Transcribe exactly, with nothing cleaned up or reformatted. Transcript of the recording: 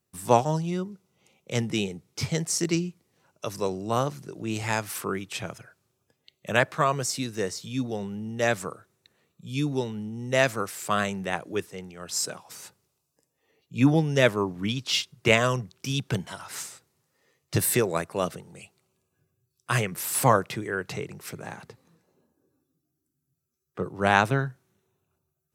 volume and the intensity of the love that we have for each other. And I promise you this, you will never, you will never find that within yourself. You will never reach down deep enough to feel like loving me. I am far too irritating for that. But rather,